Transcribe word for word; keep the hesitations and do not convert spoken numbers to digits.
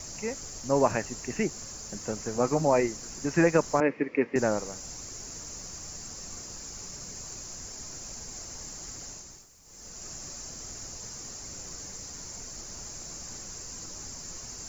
que no vas a decir que sí. Entonces va como ahí. Yo sería capaz de decir que sí, la verdad.